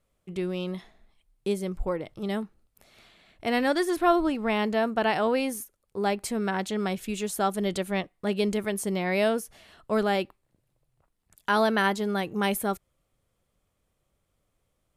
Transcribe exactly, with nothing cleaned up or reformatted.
you're doing is important, you know? And I know this is probably random, but I always like to imagine my future self in a different, like in different scenarios, or like I'll imagine like myself